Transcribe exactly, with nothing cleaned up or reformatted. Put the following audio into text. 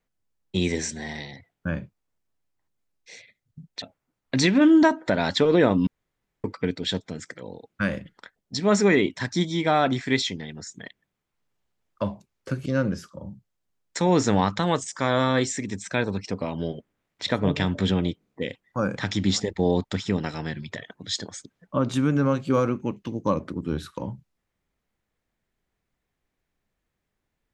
いいですね。はい。じゃ自分だったら、ちょうど今、僕がいるとおっしゃったんですけど、はい。自分はすごい焚き木がリフレッシュになりますね。あ、滝なんですか？そうですね、もう頭使いすぎて疲れた時とかはもう、近くのキャンプ場に行って、はい。焚き火してぼーっと火を眺めるみたいなことしてますね。あ、自分で薪割るとこからってことですか？